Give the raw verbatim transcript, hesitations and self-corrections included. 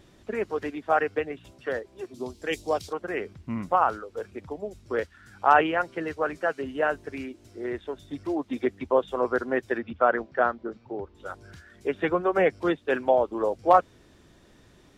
tre potevi fare bene, cioè io dico un tre quattro tre, mm. fallo, perché comunque hai anche le qualità degli altri eh, sostituti che ti possono permettere di fare un cambio in corsa, e secondo me questo è il modulo. quattro